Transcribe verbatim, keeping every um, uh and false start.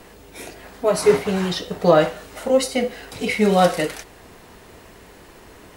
Once you finish, apply frosting if you like it.